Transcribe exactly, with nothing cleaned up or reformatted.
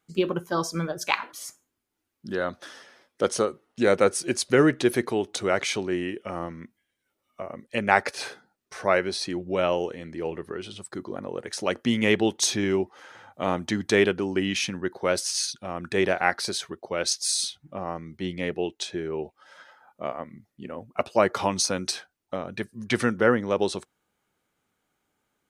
to be able to fill some of those gaps. Yeah, that's a yeah. That's it's very difficult to actually um, um, enact privacy well in the older versions of Google Analytics, like being able to um, do data deletion requests, um, data access requests, um, being able to um, you know apply consent, uh, di- different varying levels of